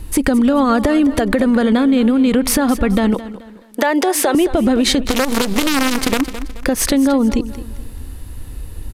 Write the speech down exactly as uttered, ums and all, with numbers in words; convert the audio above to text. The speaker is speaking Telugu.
మాసికంలో ఆదాయం తగ్గడం వలన నేను నిరుత్సాహపడ్డాను. దాంతో సమీప భవిష్యత్తులో వృద్ధిని ఊహించడం కష్టంగా ఉంది.